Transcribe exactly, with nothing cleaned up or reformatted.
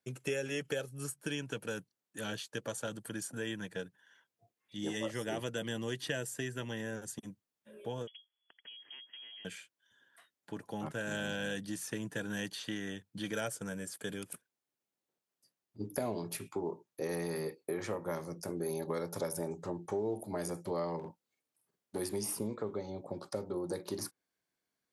Tem que ter ali perto dos trinta pra, eu acho, ter passado por isso daí, né, cara? E eu aí passei. Jogava da meia-noite às seis da manhã, assim, porra, acho. Por conta ah, de ser internet de graça, né, nesse período. Então, tipo, é, eu jogava também, agora trazendo para um pouco mais atual, dois mil e cinco eu ganhei um computador daqueles